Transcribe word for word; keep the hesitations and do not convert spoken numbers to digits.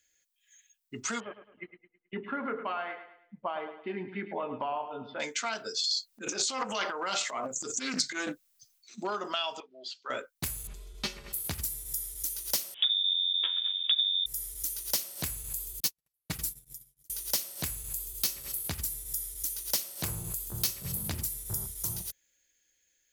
You prove it. You prove it by by getting people involved and saying, "Try this." It's sort of like a restaurant. If the food's good, word of mouth it will spread.